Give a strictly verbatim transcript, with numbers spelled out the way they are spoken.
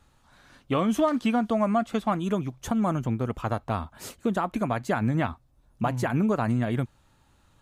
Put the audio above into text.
연수한 기간 동안만 최소한 일억 육천만 원 정도를 받았다. 이건 이제 앞뒤가 맞지 않느냐, 맞지 음. 않는 것 아니냐 이런.